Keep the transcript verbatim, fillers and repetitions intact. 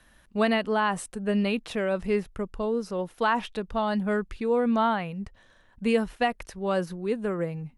When at last the nature of his proposal flashed upon her pure mind, the effect was withering.